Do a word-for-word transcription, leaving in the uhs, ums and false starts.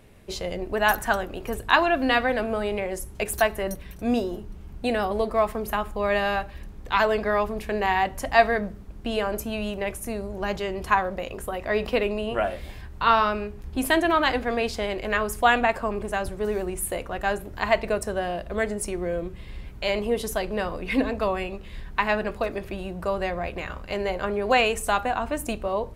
without telling me, because I would have never in a million years expected me, you know, a little girl from South Florida, island girl from Trinidad, to ever be on T V next to legend Tyra Banks. Like, are you kidding me? Right. Um, he sent in all that information, and I was flying back home because I was really, really sick. Like, I was, I had to go to the emergency room, and he was just like, no, you're not going. I have an appointment for you. Go there right now. And then on your way, stop at Office Depot